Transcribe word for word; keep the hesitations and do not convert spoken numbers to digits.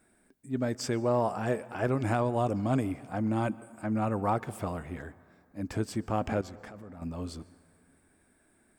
You might say, well, I, I don't have a lot of money. I'm not I'm not a Rockefeller here. And Tootsie Pop has it covered on those